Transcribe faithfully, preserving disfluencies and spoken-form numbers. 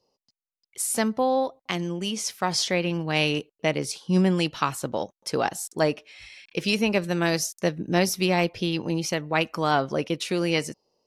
simple and least frustrating way that is humanly possible to us. Like if you think of the most, the most V I P, when you said white glove, like it truly is